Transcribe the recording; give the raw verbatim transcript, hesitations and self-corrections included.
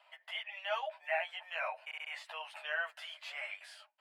You didn't know? Now you know. It's those Nerve D Js.